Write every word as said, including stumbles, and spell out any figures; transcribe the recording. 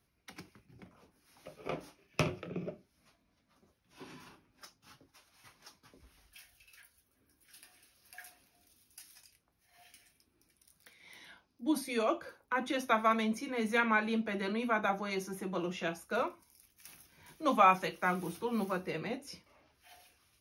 Busuioc, acesta va menține zeama limpede, nu-i va da voie să se bălușească. Nu va afecta gustul, nu vă temeți.